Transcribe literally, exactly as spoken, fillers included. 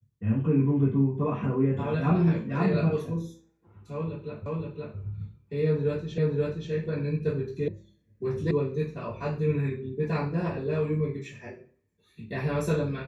يعني ممكن البوم جاتوه طبق حلويات هقول يا لك على عم حاجه، يا هي عم لا بص فخده. بص، هقول لك لا هقول لك لا هي دلوقتي شايفه هي دلوقتي شايفه ان انت بتكده، وتلاقي والدتها او حد من البيت عندها قال لها اليوم ما تجيبش حاجه. يعني احنا مثلا لما